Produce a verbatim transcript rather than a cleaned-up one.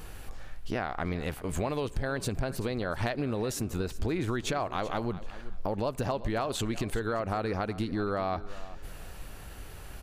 yeah, I mean, if, if one of those parents in Pennsylvania are happening to listen to this, please reach out. I, I would I would love to help you out so we can figure out how to how to get your uh,